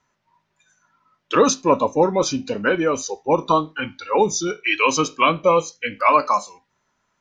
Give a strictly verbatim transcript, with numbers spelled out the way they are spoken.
Tres plataformas intermedias soportan entre once y doce plantas en cada caso.